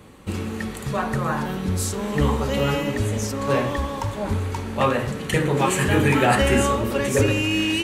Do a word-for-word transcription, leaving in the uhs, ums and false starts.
quattro anni. No, quattro anni. Tre. Vabbè, il tempo passa più per i gatti, insomma, praticamente.